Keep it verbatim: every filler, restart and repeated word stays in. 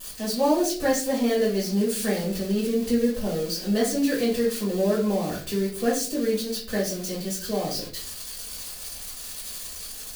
As Wallace pressed the hand of his new friend to leave him to repose, a messenger entered from Lord Mar to request the regent's presence in his closet.